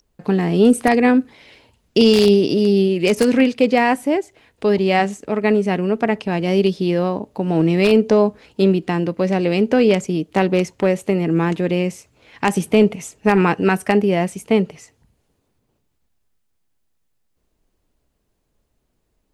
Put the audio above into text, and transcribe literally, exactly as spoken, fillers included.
con la de Instagram. Y, y esos reels que ya haces, podrías organizar uno para que vaya dirigido como a un evento, invitando pues al evento y así tal vez puedes tener mayores asistentes, o sea, más, más cantidad de asistentes.